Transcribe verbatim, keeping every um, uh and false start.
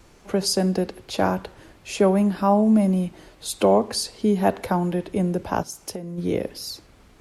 presented a chart showing how many storks he had counted in the past ten years.